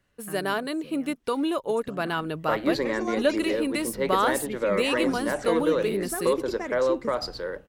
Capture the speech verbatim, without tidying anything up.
زنانن ہٕنٛدِ توٚملہٕ اوٹ بناونہٕ باپتھ لٔکرِ ہٕنٛدِس بانٛس دیگہِ منٛز توٚمُل پیٖنہٕ سۭتۍ